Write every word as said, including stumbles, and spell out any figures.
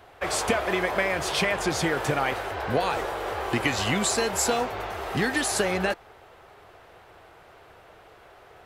Like Stephanie McMahon's chances here tonight. Why? Because you said so? You're just saying that